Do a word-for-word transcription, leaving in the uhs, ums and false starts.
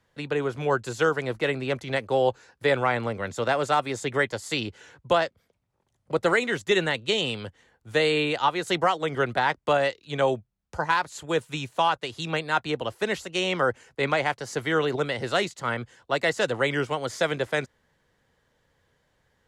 Anybody was more deserving of getting the empty net goal than Ryan Lindgren. So that was obviously great to see. But what the Rangers did in that game, they obviously brought Lindgren back, but, you know, perhaps with the thought that he might not be able to finish the game or they might have to severely limit his ice time. Like I said, the Rangers went with seven defense.